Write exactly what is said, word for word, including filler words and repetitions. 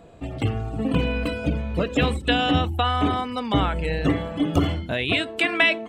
Put your stuff on the market. You can make